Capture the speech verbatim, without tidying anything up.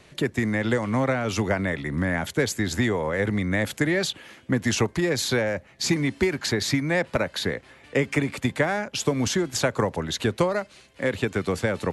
και την Ελεονόρα Ζουγανέλη. Με αυτές τις δύο ερμηνεύτριες, με τις οποίες ε, συνυπήρξε, συνέπραξε εκρηκτικά στο Μουσείο της Ακρόπολης. Και τώρα έρχεται το θέατρο